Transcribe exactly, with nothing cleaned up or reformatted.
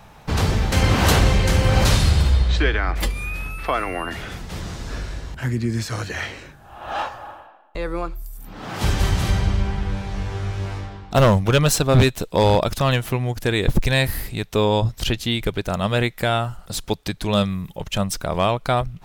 Stay down. Final warning. I could do this all day. Hey everyone. Ano, budeme se bavit o aktuálním filmu, který je v kinech. Je to třetí Kapitán Amerika s podtitulem Občanská válka.